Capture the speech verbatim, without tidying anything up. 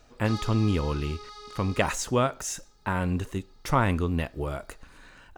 Antonioli from Gasworks and the Triangle Network.